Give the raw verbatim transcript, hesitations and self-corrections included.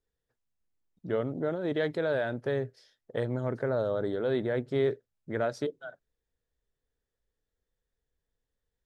Yo, yo no diría que la de antes es mejor que la de ahora. Yo le diría que gracias,